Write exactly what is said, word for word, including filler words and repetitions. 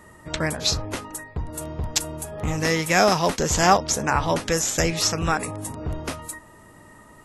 printers. And there you go. I hope this helps, and I hope this saves some money.